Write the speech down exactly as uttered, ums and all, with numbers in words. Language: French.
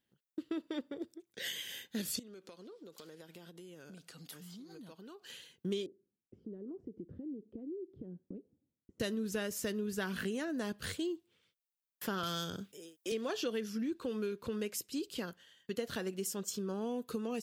Un film porno, donc on avait regardé euh, mais comme tout un film monde. porno, mais finalement c'était très mécanique. Oui. Ça nous a, ça nous a rien appris. Enfin, et, et moi j'aurais voulu qu'on me, qu'on m'explique, peut-être avec des sentiments, comment est-ce